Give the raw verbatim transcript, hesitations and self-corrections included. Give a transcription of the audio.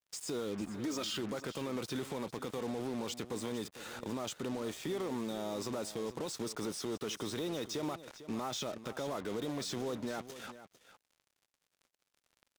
без ошибок. Это номер телефона, по которому вы можете позвонить в наш прямой эфир, задать свой вопрос, высказать свою точку зрения. Тема наша такова. Говорим мы сегодня